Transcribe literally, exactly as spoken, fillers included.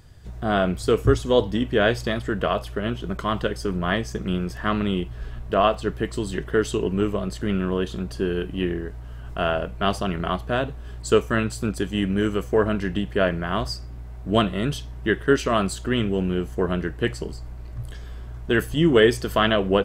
Um, so first of all, D P I stands for dots per inch. In the context of mice, it means how many dots or pixels your cursor will move on screen in relation to your uh, mouse on your mouse pad. So for instance, if you move a four hundred D P I mouse one inch, your cursor on screen will move four hundred pixels. There are a few ways to find out what